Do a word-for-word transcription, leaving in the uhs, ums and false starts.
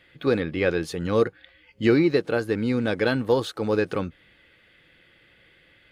en el día del Señor, y oí detrás de mí una gran voz como de trompeta.